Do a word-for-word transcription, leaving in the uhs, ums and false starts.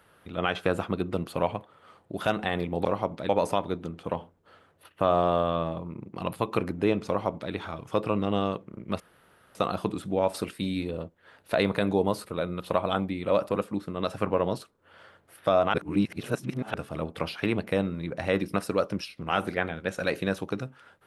اللي انا عايش فيها زحمه جدا بصراحه، وخانقه، يعني الموضوع راح بقى بقى صعب جدا بصراحه. فانا بفكر جديا بصراحه بقالي ح- فتره ان انا مثلا اخد اسبوع افصل فيه آه، في اي مكان جوه مصر، لان بصراحه لا عندي لا وقت ولا فلوس ان انا اسافر بره مصر. فانا عندي ريت كتير فاست، فلو ترشحي لي مكان يبقى هادي وفي نفس الوقت مش منعزل يعني عن الناس، الاقي فيه ناس وكده،